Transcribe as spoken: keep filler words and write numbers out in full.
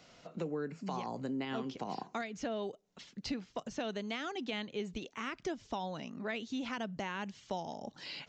The word fall, yeah. the noun okay. fall. All right. So to so the noun again is the act of falling, right? He had a bad fall.